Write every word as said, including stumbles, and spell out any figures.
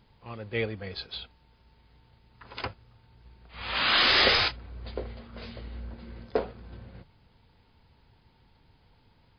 on a daily basis.